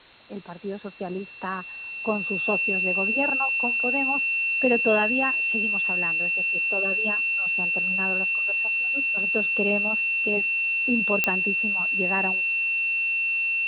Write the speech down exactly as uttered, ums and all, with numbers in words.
el Partido Socialista con sus socios de gobierno, con Podemos, pero todavía seguimos hablando, es decir, todavía no se han terminado las conversaciones. Nosotros creemos que es importantísimo llegar a un